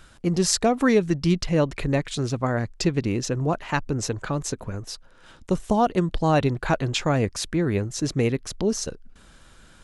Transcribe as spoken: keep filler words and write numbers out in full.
In discovery of the detailed connections of our activities and what happens in consequence, the thought implied in cut-and-try experience is made explicit.